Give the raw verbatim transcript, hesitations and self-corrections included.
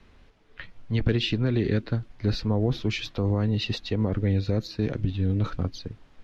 Не причина ли это для самого существования системы Организации Объединенных Наций?